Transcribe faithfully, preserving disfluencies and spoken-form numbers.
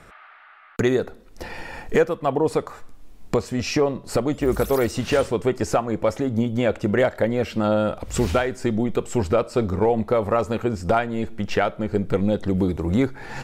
Привет! Этот набросок посвящен событию, которое сейчас, вот в эти самые последние дни октября, конечно, обсуждается и будет обсуждаться громко в разных изданиях, печатных, интернет, любых других.